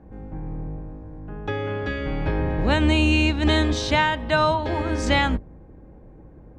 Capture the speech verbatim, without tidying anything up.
When the evening shadows and